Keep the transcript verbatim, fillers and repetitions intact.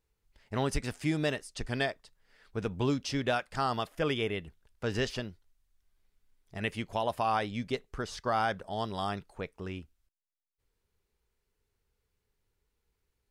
It only takes a few minutes to connect with a Blue Chew dot com affiliated physician. And if you qualify, you get prescribed online quickly.